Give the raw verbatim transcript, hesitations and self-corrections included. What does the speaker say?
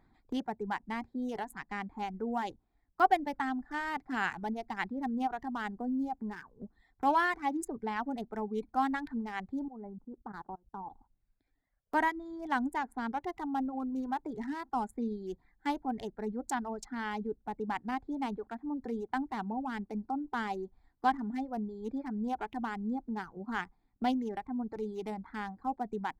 ที่ปฏิบัติหน้าที่รักษาการแทนด้วยก็เป็นไปตามคาดค่ะบรรยากาศที่ทำเนียบรัฐบาลก็เงียบเหงาเพราะว่าท้ายที่สุดแล้วพลเอกประวิตรก็นั่งทำงานที่มูลนิธิป่ารอยต่อกรณีหลังจากศาลรัฐธรรมนูญมีมติห้าต่อสี่ให้พลเอกประยุทธ์จันทร์โอชาหยุดปฏิบัติหน้าที่นายกรัฐมนตรีตั้งแต่เมื่อวานเป็นต้นไปก็ทำให้วันนี้ที่ทำเนียบรัฐบาลเงียบเหงาค่ะไม่มีรัฐมนตรีเดินทางเข้าปฏิบัติ